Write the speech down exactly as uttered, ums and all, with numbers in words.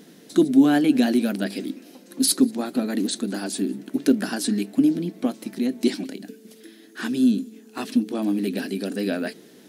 उसको बुवाले गाली गर्दाखेरि उसको बुवाको अगाडि उसको दाजु उक्त दाजुले कुनै पनि प्रतिक्रिया देखाउँदैनन्। हामी आफ्नो बुवा मम्मीले गाली गर्दै गर्दा